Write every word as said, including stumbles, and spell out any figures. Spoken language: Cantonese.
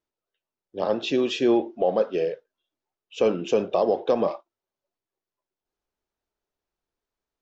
眼超超望乜嘢？信唔信打鑊金呀